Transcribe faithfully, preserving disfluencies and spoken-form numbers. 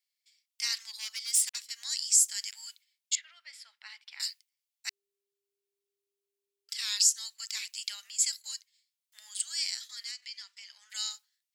در مقابل صف ما ایستاده بود شروع به صحبت کرد و ترسناک و تهدیدآمیز خود موضوع اهانت به ناپلئون را